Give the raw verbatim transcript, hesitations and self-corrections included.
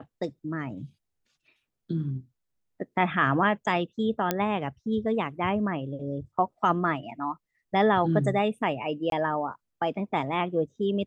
ตึกใหม่ อืม แต่ถามว่าใจพี่ตอนแรกอ่ะ พี่ก็อยากได้ใหม่เลย เพราะความใหม่อ่ะเนาะแล้วเราอืก็ม จะได้ใส่ไอเดียเราอ่ะ ไปตั้งแต่แรกโดยที่ไม่